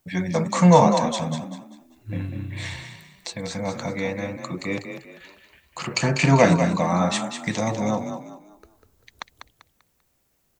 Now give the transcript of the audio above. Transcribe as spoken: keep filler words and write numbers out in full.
위험이 너무 큰 것 같아요, 저는. 네. 제가 생각하기에는 그게 그렇게 할 필요가 있는가 싶기도 하고요.